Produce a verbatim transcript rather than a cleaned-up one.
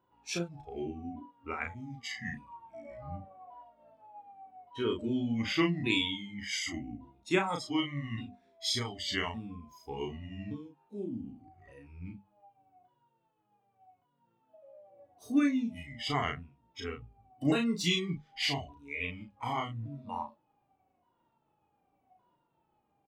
山头来去云。鹧鸪声里属家村，潇湘逢故人。挥羽扇枕关巾，少年鞍马。